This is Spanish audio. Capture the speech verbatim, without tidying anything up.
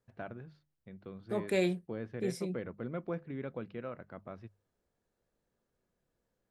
tardes, Ok, entonces puede ser sí, eso, sí. pero, pero él me puede escribir a cualquier hora, capaz si